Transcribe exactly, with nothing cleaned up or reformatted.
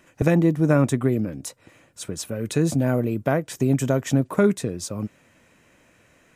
have ended without agreement. Swiss voters narrowly backed the introduction of quotas on